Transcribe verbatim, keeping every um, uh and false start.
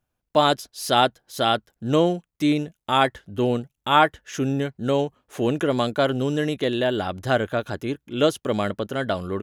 पांच सात सात णव तीन आठ दोन आठ शून्य णव फोन क्रमांकार नोंदणी केल्ल्या लाभधारका खातीर लस प्रमाणपत्रां डावनलोड